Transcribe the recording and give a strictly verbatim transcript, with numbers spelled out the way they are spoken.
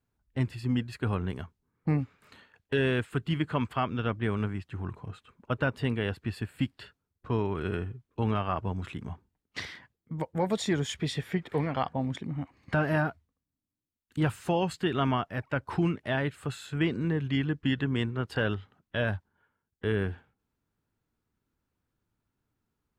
antisemitiske holdninger. Mm. Øh, for de vil komme frem, når der bliver undervist i holocaust. Og der tænker jeg specifikt på øh, unge araber og muslimer. Hvor, hvorfor siger du specifikt unge araber og muslimer her? Der er, jeg forestiller mig, at der kun er et forsvindende lille bitte mindretal af øh,